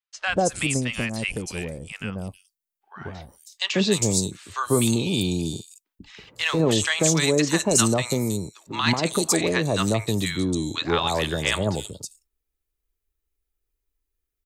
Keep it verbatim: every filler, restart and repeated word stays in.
That's, that's the main, the main thing, thing I, I take, take away, away. You know. You know? Right. right. Interesting, Interesting for, for me. In a, in a strange, strange way, way, this had, had nothing. nothing my takeaway had nothing to do with Alexander, Alexander Hamilton. Hamilton.